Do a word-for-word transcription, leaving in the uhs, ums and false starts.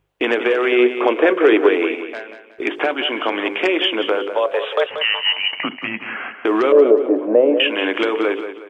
in a very contemporary way, establishing communication about what could be the role of this nation in a globalized